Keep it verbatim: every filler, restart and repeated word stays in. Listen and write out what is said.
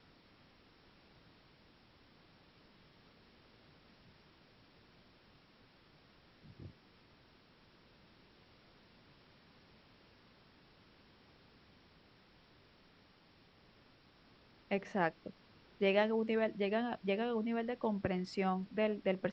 Exacto. Llegan a un nivel, llegan a, llegan a un nivel de comprensión del, del